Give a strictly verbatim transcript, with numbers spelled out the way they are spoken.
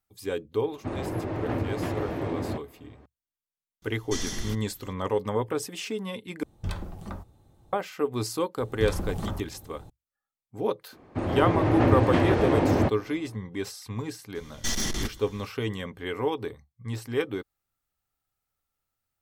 взять должность профессора философии. Приходит к министру народного просвещения и говорит: «Ваше высокопреосходительство, вот, я могу проповедовать, что жизнь бессмысленна и что внушением природы не следует